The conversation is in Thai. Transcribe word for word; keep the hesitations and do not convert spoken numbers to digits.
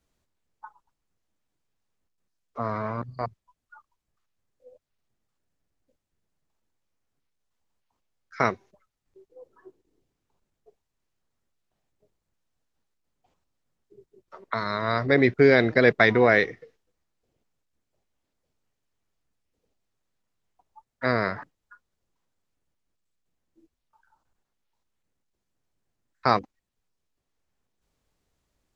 อ่าครับอ่าไม่มีเพื่อนก็เลยไปด้วยอ่าครับ